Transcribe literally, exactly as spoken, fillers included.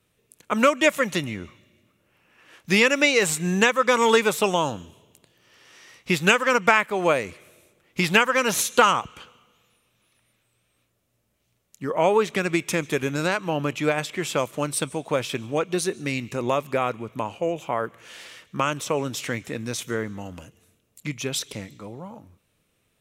I'm no different than you. The enemy is never going to leave us alone. He's never going to back away. He's never going to stop. You're always going to be tempted. And in that moment, you ask yourself one simple question. What does it mean to love God with my whole heart, mind, soul, and strength in this very moment? You just can't go wrong.